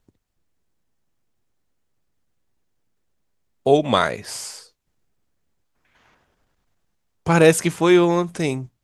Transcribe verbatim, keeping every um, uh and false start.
Ou mais. Parece que foi ontem.